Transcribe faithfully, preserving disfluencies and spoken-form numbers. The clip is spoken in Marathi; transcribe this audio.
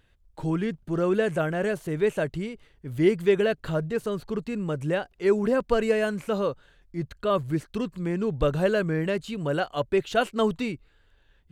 खोलीत पुरवल्या जाणाऱ्या सेवेसाठी वेगवेगळ्या खाद्यसंस्कृतींमधल्या एवढ्या पर्यायांसह इतका विस्तृत मेनू बघायला मिळण्याची मला अपेक्षाच नव्हती.